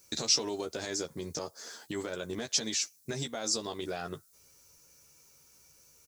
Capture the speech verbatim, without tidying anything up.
Itt hasonló volt a helyzet, mint a Juve elleni meccsen is. Ne hibázzon a Milán.